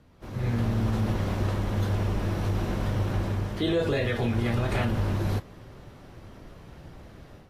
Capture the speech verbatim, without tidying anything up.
พี่เลือกเลยเดี๋ยวผมเลี้ยงแล้วกัน